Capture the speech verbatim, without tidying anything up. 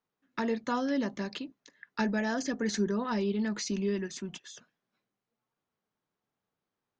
Alertado del ataque, Alvarado se apresuró a ir en auxilio de los suyos.